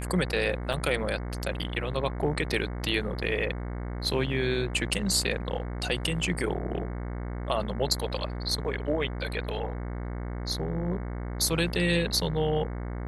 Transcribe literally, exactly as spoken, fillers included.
含めて何回もやってたり、いろんな学校を受けてるっていうので、そういう受験生の体験授業をあの持つことがすごい多いんだけど、そう、それでその